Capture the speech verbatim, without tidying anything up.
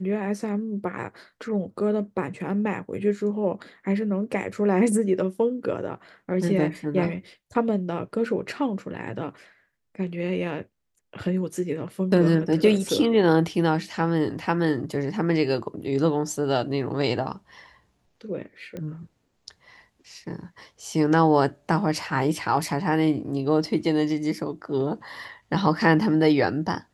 感觉 S M 把这种歌的版权买回去之后，还是能改出来自己的风格的，而是的，且是的。演员他们的歌手唱出来的感觉也很有自己的风格和对对对，就一听特色。就能听到是他们，他们就是他们这个公娱乐公司的那种味道。对，是的。嗯，是的。行，那我待会儿查一查，我查查那你给我推荐的这几首歌，然后看看他们的原版。